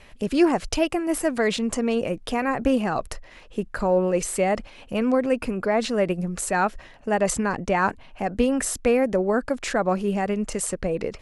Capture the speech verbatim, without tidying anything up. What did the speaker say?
"If you have taken this aversion to me, it cannot be helped," he coldly said, inwardly congratulating himself, let us not doubt, at being spared the work of trouble he had anticipated.